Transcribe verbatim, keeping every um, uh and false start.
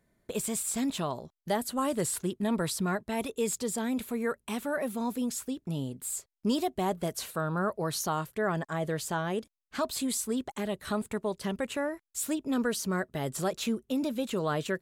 is essential. That's why the Sleep Number Smart Bed is designed for your ever-evolving sleep needs. Need a bed that's firmer or softer on either side? Helps you sleep at a comfortable temperature? Sleep Number Smart Beds let you individualize your